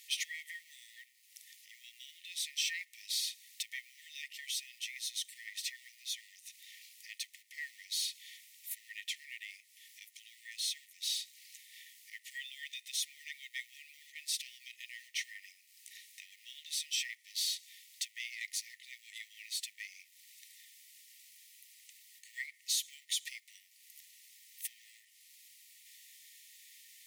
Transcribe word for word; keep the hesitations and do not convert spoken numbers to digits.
ministry of your word. You will mold us and shape us to be more like your Son, Jesus Christ, here on this earth, and to prepare us for an eternity of glorious service. I pray, Lord, that this morning would be one more installment in our training that would mold us and shape us to be exactly what you want us to be. Great spokespeople